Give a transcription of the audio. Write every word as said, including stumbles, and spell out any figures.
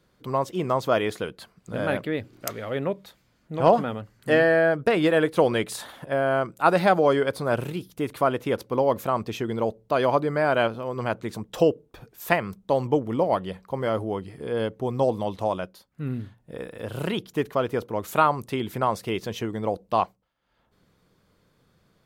utomlands innan Sverige är slut. Det märker vi. Ja, vi har ju nått. Ja, med mig. Mm. Eh, Beijer Electronics. Eh, ja, det här var ju ett sånt här riktigt kvalitetsbolag fram till tjugohundraåtta. Jag hade ju med det om de här liksom topp femton bolag, kommer jag ihåg, eh, på noll noll-talet. Mm. Eh, riktigt kvalitetsbolag fram till finanskrisen tjugohundraåtta.